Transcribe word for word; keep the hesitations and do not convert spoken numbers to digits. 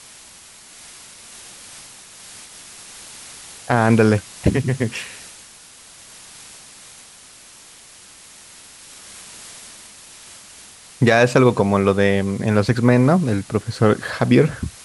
Ándale. Ya es algo como lo de mm, en los X-Men, ¿no? El profesor Javier.